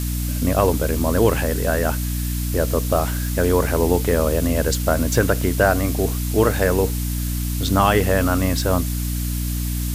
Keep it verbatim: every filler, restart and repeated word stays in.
niin alun perin mä olin urheilija ja, ja tota, kävin urheilulukioon ja niin edespäin. Et sen takia tämä niinku urheilu aiheena, niin se on